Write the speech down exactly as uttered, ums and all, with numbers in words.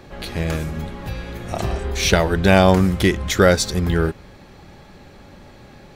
can uh, shower down, get dressed in your